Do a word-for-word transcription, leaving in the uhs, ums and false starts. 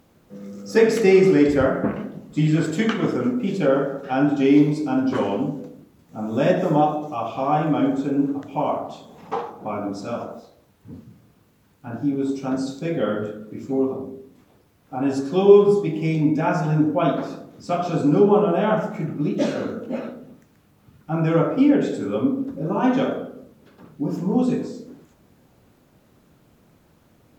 Six days later, Jesus took with him Peter and James and John and led them up a high mountain apart by themselves. And he was transfigured before them, and his clothes became dazzling white, such as no one on earth could bleach them. And there appeared to them Elijah with Moses.